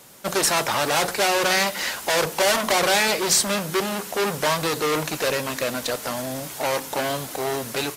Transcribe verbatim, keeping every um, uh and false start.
के साथ हालात क्या हो रहे हैं और कौम कर रहा है, इसमें बिल्कुल बांगे दोल की तरह मैं कहना चाहता हूं, और कौम को बिल्कुल